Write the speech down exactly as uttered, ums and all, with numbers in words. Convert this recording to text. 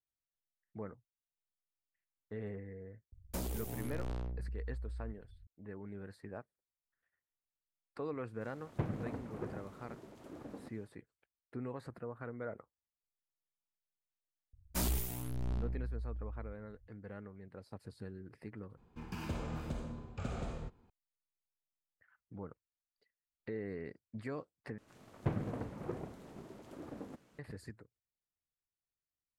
Bueno, eh, lo primero es que estos años de universidad, todos los veranos tengo que trabajar sí o sí. ¿Tú no vas a trabajar en verano? ¿No tienes pensado trabajar en verano en verano mientras haces el ciclo? Bueno, eh, yo te necesito.